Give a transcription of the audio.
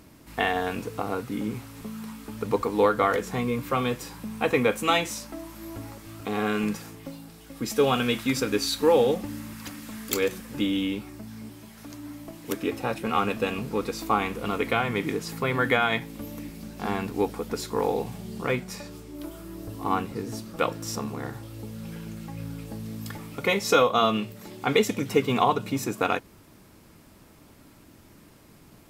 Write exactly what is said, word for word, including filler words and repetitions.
and uh, the the Book of Lorgar is hanging from it. I think that's nice, and we still want to make use of this scroll with the with the attachment on it, then we'll just find another guy, maybe this flamer guy, and we'll put the scroll right on his belt somewhere. Okay, so um, I'm basically taking all the pieces that I